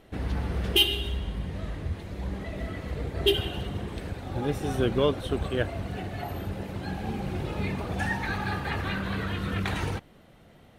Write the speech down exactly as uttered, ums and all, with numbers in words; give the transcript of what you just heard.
And this is the gold souk here.